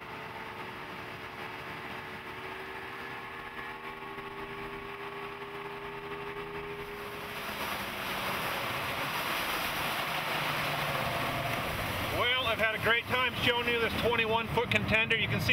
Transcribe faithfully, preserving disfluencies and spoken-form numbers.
I've had a great time showing you this twenty-one foot contender. You can see